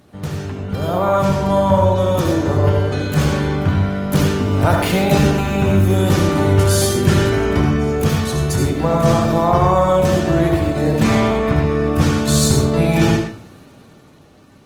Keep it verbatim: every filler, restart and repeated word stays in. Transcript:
Now I'm all alone. I can't even sleep. So take my heart and break it in.